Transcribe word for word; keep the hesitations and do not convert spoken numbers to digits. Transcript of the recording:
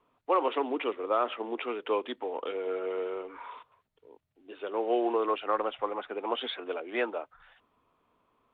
Bueno, pues son muchos, ¿verdad? Son muchos de todo tipo. Eh, desde luego, uno de los enormes problemas que tenemos es el de la vivienda.